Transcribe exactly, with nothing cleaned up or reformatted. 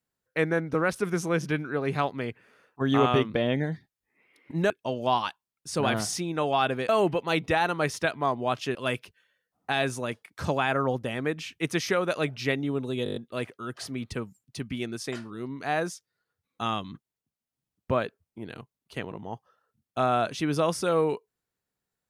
And then the rest of this list didn't really help me. Were you um, a big banger? No, a lot. So uh. I've seen a lot of it. Oh, but my dad and my stepmom watch it like as like collateral damage. It's a show that like genuinely like irks me to to be in the same room as. Um, but you know, can't win them all. Uh, she was also